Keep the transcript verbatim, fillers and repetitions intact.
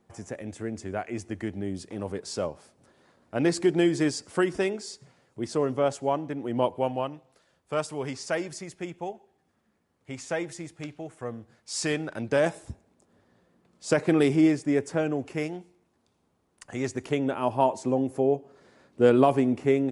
to enter into. That is the good news in of itself. And this good news is three things. We saw in verse one, didn't we? Mark one one. First of all, he saves his people. He saves his people from sin and death. Secondly, he is the eternal King. He is the King that our hearts long for, the loving King